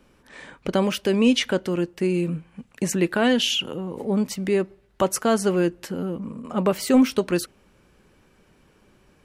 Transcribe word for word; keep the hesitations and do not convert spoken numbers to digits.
Потому что меч, который ты извлекаешь, он тебе подсказывает обо всем, что происходит.